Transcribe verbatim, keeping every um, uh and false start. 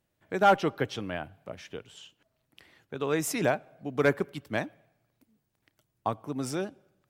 ve daha çok kaçınmaya başlıyoruz. Ve dolayısıyla bu bırakıp gitme, aklımızı